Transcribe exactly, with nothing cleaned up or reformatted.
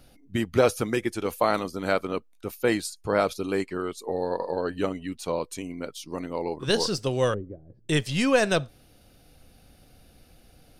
be blessed to make it to the finals than having to, to face perhaps the Lakers or, or a young Utah team that's running all over the This court. Is the worry, guys. If you end up